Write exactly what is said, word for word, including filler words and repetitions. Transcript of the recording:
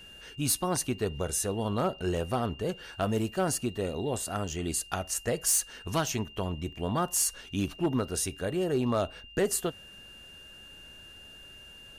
Испанските Барселона, Леванте, американските Лос Анджелис Ацтекс, Вашингтон Дипломатс и в клубната си кариера има петстотин